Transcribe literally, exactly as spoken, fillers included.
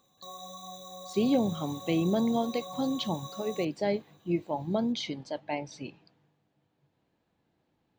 使用含避蚊胺的昆蟲驅避劑預防蚊傳疾病時